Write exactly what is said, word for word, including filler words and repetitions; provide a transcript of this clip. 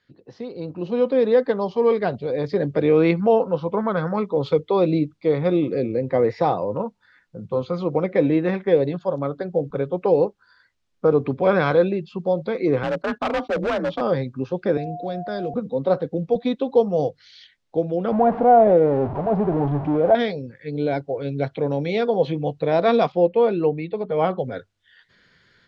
Sí, incluso yo te diría que no solo el gancho, es decir, en periodismo nosotros manejamos el concepto de lead, que es el, el encabezado, ¿no? Entonces se supone que el lead es el que debería informarte en concreto todo, pero tú puedes dejar el lead, suponte, y dejar tres párrafos buenos, ¿sabes? Incluso que den cuenta de lo que encontraste, que un poquito como, como una muestra de, ¿cómo decirte? Como si estuvieras en, en la, co- en gastronomía, como si mostraras la foto del lomito que te vas a comer.